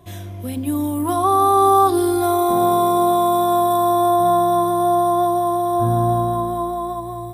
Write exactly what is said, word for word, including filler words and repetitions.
When you're all alone.